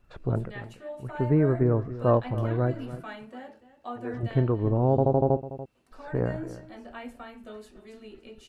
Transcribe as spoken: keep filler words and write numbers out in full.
splendor, which to thee reveals itself on my right side, and kindled with all sphere. And I find those really itchy.